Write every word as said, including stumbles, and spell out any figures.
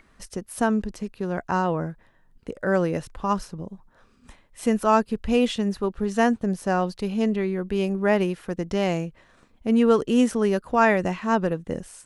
at some particular hour, the earliest possible, since occupations will present themselves to hinder your being ready for the day, and you will easily acquire the habit of this.